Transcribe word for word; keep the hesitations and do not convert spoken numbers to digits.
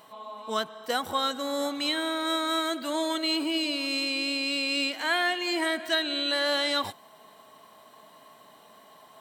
واتخذوا من دونه آلهة لا يخلقون